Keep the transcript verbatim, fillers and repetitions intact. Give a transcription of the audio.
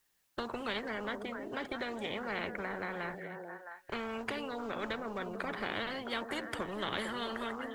Tôi cũng nghĩ là nó chỉ nó chỉ đơn giản là là là là ừm, cái ngôn ngữ để mà mình có thể giao tiếp thuận lợi hơn thôi.